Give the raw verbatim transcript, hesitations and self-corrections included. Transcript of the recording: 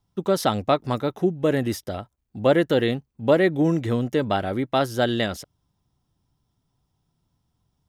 तुका सांगपाक म्हाका खूब बरें दिसता, बरे तरेन, बरे गूण घेवन तें बारावी पास जाल्लें आसा.